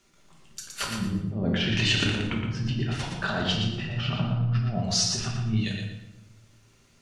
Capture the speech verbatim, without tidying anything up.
Aber geschichtliche Bedeutungen sind die erfolgreichen militärischen Engagements der Familie.